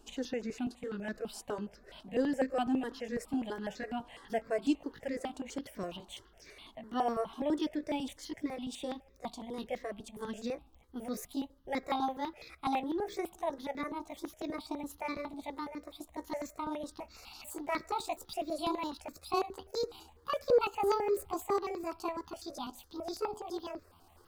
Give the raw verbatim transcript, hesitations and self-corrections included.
dwieście sześćdziesiąt kilometrów stąd. Był zakładem macierzystym dla naszego zakładziku, który zaczął się tworzyć. Bo ludzie tutaj wstrzyknęli się, zaczęli najpierw robić gwoździe, wózki metalowe, ale mimo wszystko odgrzebano te wszystkie maszyny stare, odgrzebano to wszystko, co zostało jeszcze z Bartoszyc, przywieziono jeszcze sprzęt i takim nakazowym sposobem zaczęło to się dziać. W pięćdziesiątym dziewiątym